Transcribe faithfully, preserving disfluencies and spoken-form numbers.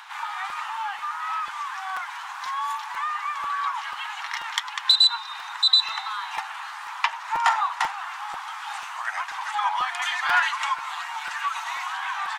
We're gonna have to quit going.